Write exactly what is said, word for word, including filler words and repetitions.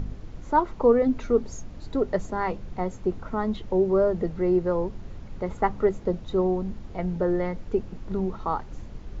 South Korean troops stood aside as they crunched over the gravel that separates the zone and Baltic Blue Hearts.